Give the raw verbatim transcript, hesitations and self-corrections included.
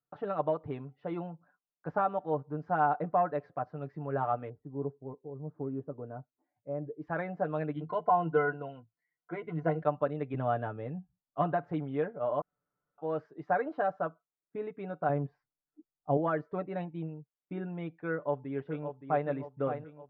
Actually lang about him, siya yung kasama ko dun sa Empowered Expats nung nagsimula kami, siguro four almost four years ago na. And isa rin sa mga naging co-founder nung creative design company na ginawa namin on that same year, oo. Tapos isa rin siya sa Filipino Times Awards twenty nineteen Filmmaker of the Year, siya yung finalist dun.